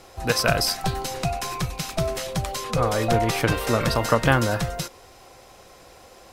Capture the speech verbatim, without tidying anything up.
this as. Oh, I really should have let myself drop down there.